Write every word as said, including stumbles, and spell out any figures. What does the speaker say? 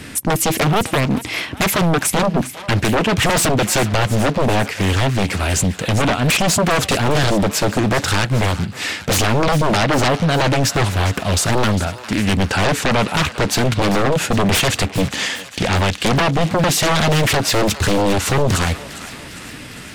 massiv erhöht werden. Mehr von Max Lampen. Ein Pilotapplaus im Bezirk Baden-Württemberg wäre wegweisend. Er würde anschließend auf die anderen Bezirke übertragen werden. Bislang liegen beide Seiten allerdings noch weit auseinander. Die I G Metall fordert acht Prozent mehr Lohn für die Beschäftigten. Die Arbeitgeber bieten bisher eine Inflationsprämie von drei.